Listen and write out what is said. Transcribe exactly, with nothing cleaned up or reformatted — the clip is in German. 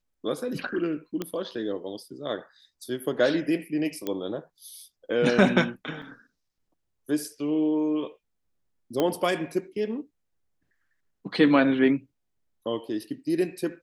Du hast eigentlich coole, coole Vorschläge, aber muss ich sagen. Das ist auf jeden Fall geile Ideen für die nächste Runde, ne? Ähm, bist du... Sollen wir uns beiden einen Tipp geben? Okay, meinetwegen. Okay, ich gebe dir den Tipp,